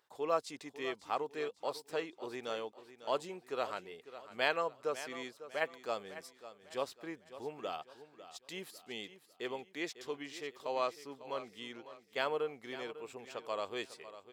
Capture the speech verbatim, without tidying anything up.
খোলা চিঠিতে ভারতের অস্থায়ী অধিনায়ক Ajinkya Rahane, man of the series Pat Cummins, Jasprit Bumrah, Steve Smith এবং টেস্ট অভিষেক হওয়া শুভমন গিল, ক্যামেরন গ্রিনের প্রশংসা করা হয়েছে।